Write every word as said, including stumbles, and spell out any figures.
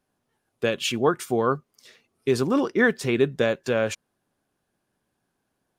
that she worked for is a little irritated that uh,